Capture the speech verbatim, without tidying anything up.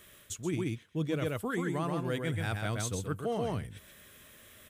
week will get, we'll get a free Ronald Reagan half-ounce silver coin.